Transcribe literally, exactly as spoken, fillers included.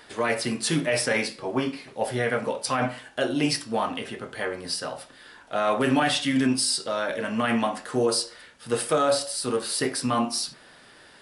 Writing two essays per week, or if you haven't got time, at least one if you're preparing yourself. Uh, with my students uh, in a nine month course, for the first sort of six months,